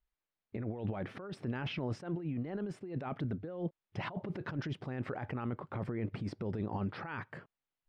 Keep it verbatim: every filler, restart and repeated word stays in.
In a worldwide first, the National Assembly unanimously adopted the bill to help put the country's plan for economic recovery and peace building on track.